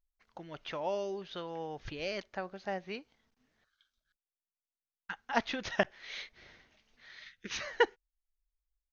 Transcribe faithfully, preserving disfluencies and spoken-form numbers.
como shows o fiestas o cosas así. Ah, chuta.